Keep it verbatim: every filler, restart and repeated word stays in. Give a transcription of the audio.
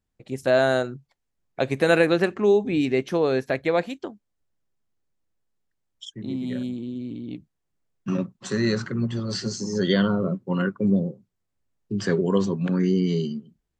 Aquí están, aquí están las reglas del club y de hecho está aquí abajito. Sí, ya. Y No, sí, es que muchas veces sí se llegan a poner como inseguros o muy